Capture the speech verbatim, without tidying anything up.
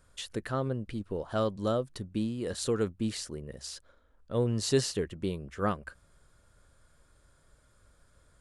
The common people held love to be a sort of beastliness, own sister to being drunk.